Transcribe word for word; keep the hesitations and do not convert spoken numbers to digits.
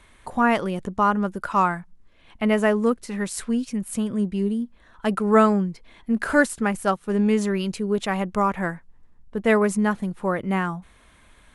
quietly at the bottom of the car, and as I looked at her sweet and saintly beauty, I groaned and cursed myself for the misery into which I had brought her. But there was nothing for it now.